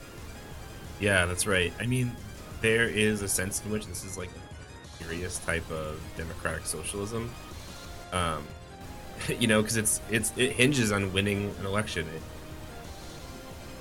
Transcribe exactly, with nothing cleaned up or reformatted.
Yeah, that's right. I mean, there is a sense in which this is like a serious type of democratic socialism. Um, you know, because it's it's it hinges on winning an election. It,